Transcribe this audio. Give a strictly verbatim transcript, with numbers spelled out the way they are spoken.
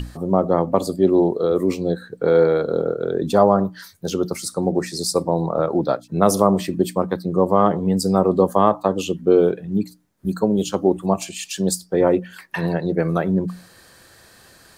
wymaga bardzo wielu różnych działań, żeby to wszystko mogło się ze sobą udać. Nazwa musi być marketingowa, międzynarodowa, tak żeby nikt, nikomu nie trzeba było tłumaczyć, czym jest Pay I, nie wiem, na innym